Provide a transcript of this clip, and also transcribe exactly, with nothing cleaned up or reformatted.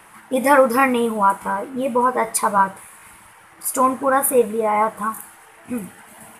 इधर उधर नहीं हुआ था, ये बहुत अच्छा बात। स्टोन पूरा सेफली आया था।